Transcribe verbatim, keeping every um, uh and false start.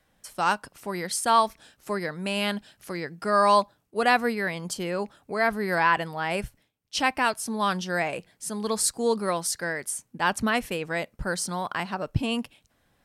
Fuck for yourself, for your man, for your girl, whatever you're into, wherever you're at in life. Check out some lingerie, some little schoolgirl skirts. That's my favorite, personal. I have a pink